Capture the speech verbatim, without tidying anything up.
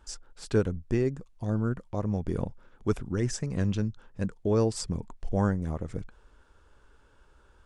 stood a big armored automobile with racing engine and oil smoke pouring out of it.